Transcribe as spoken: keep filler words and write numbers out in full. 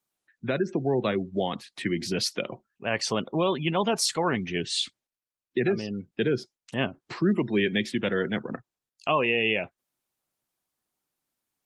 That is the world I want to exist, though. Excellent. Well, you know, that's scoring juice. It is. I mean, it is. Yeah. Provably, it makes you better at Netrunner. Oh, yeah, yeah.